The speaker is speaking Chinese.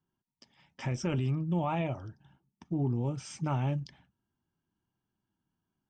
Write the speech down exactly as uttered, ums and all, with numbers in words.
凯瑟琳·诺埃尔·布罗斯纳恩